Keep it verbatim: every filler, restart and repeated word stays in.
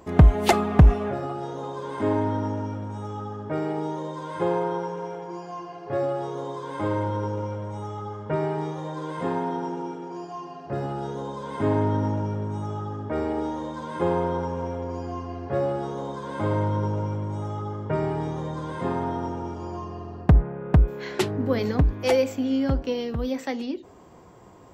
Bueno, he decidido que voy a salir